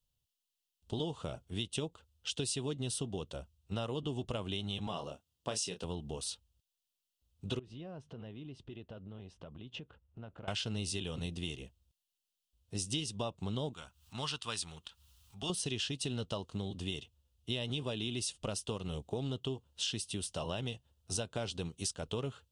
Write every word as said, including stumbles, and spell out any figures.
«Плохо, Витек, что сегодня суббота, народу в управлении мало», – посетовал босс. Друзья остановились перед одной из табличек на крашеной зеленой двери. «Здесь баб много, может, возьмут». Босс решительно толкнул дверь, и они валились в просторную комнату с шестью столами, за каждым из которых